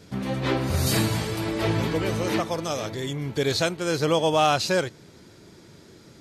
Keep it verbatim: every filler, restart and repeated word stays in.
El comienzo de esta jornada, que interesante desde luego va a ser.